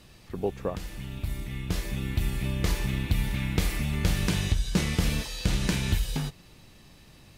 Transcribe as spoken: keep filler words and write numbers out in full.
truck.